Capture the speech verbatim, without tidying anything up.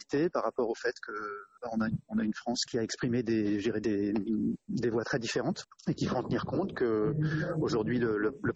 par rapport au fait que bah, on a on a une France qui a exprimé des je dirais des des voix très différentes et qu'il faut en tenir compte que aujourd'hui le, le, le